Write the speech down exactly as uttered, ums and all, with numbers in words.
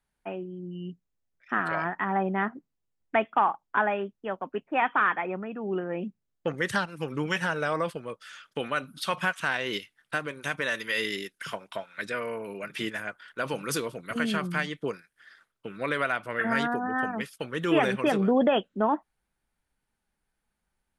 ไปหาเกาะอะไรนะไปเกาะอะไรเกี่ยวกับวิทยาศาสตร์อะยังไม่ดูเลยผมไม่ทันผมดูไม่ทันแล้วแล้วผมแบบผมมันชอบภาคไทยถ้าเป็นถ้าเป็นอนิเมะของของไอ้เจ้าวันพีนะครับแล้วผมรู้สึกว่าผมไม่อืค่อยชอบภาคญี่มปุ่นผมก็เลยเวลาพอเป็อ่นภาคญี่ปุ่นปุ๊บผมาไม่ผมไม่ดูเสียงเลยผมรู้สึกว่า เสียงดูเด็กเนาะ